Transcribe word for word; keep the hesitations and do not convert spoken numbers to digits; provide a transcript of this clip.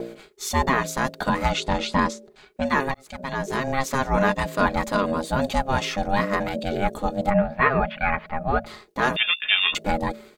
سه درصد کاهش داشته است. این در حالی است که به نظر میرسد رونق فعالیت آمازون که با شروع همهگیری کووید نوزده اوج گرفته بود در پیدا